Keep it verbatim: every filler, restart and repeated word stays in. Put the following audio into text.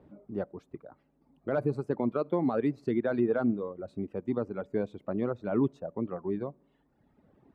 de acústica. Gracias a este contrato, Madrid seguirá liderando las iniciativas de las ciudades españolas en la lucha contra el ruido